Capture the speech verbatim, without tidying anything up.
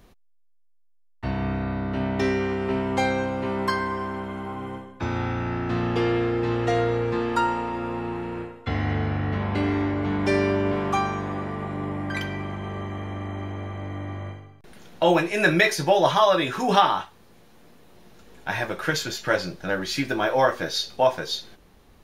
Oh, and in the mix of all the holiday hoo-ha, I have a Christmas present that I received at my orifice, office.